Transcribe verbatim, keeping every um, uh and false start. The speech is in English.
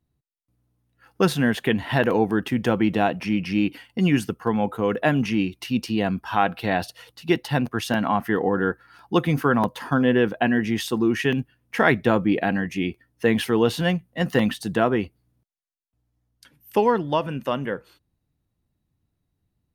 Listeners can head over to W dot G G and use the promo code M G T T M Podcast to get ten percent off your order. Looking for an alternative energy solution? Try Dubby Energy. Thanks for listening, and thanks to Dubby. Thor: Love and Thunder.